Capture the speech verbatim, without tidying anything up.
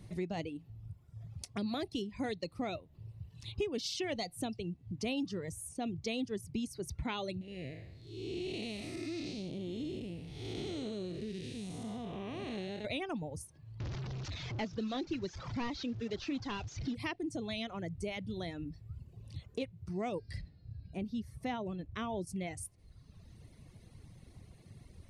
everybody. A monkey heard the crow. He was sure that something dangerous, some dangerous beast was prowling. Animals. As the monkey was crashing through the treetops, he happened to land on a dead limb. It broke, and he fell on an owl's nest.